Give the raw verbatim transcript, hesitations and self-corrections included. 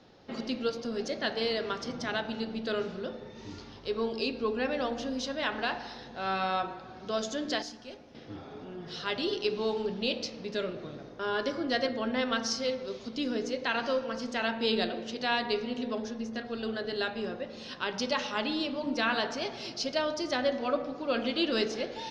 ক্ষতিগ্রস্ত হয়েছে তাদের মাছের চারা বিতরণ হলো এবং এই প্রোগ্রামের অংশ হিসাবে আমরা দশজন চাষিকে হাড়ি এবং নেট বিতরণ করলাম। দেখুন, যাদের বন্যায় মাছের ক্ষতি হয়েছে তারা তো মাছের চারা পেয়ে গেল, সেটা ডেফিনেটলি বংশ বিস্তার করলে ওনাদের লাভই হবে। আর যেটা হাড়ি এবং জাল আছে সেটা হচ্ছে যাদের বড় পুকুর অলরেডি রয়েছে